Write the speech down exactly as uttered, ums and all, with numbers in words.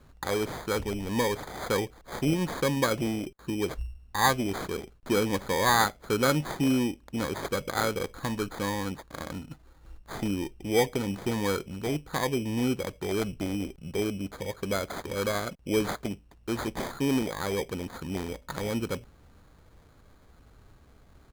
I was struggling the most. So seeing somebody who was obviously dealing with a lot, for them to, you know, step out of their comfort zone and to walk in a gym where they probably knew that they would be, they would be talked about, stared at, was, was extremely eye-opening to me. I ended up